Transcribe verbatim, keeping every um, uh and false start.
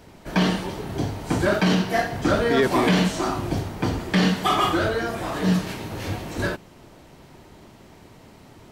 Step, steady and fine. Steady and fine.